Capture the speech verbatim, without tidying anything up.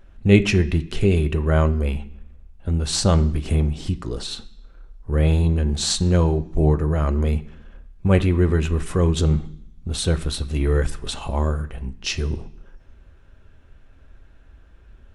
Nature decayed around me, and the sun became heatless. Rain and snow poured around me. Mighty rivers were frozen. The surface of the earth was hard and chill.